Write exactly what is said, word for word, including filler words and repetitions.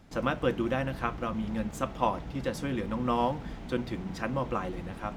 สามารถเปิดดูได้นะครับเรามีเงินซัพพอร์ตที่จะช่วยเหลือน้องๆจนถึงชั้นม.ปลายเลยนะครับ